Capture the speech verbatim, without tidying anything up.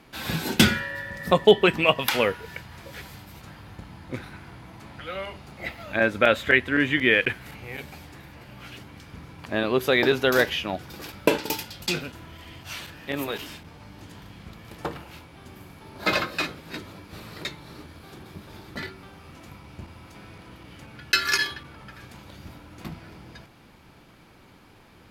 Holy muffler. Hello. That's about as straight through as you get. Yep. And it looks like it is directional. Inlets.